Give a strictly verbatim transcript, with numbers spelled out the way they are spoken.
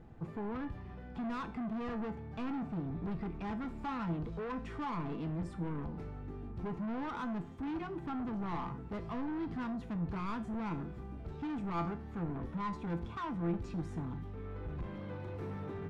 Therefore, cannot compare with anything we could ever find or try in this world. With more on the freedom from the law that only comes from God's love, here's Robert Furlow, pastor of Calvary, Tucson.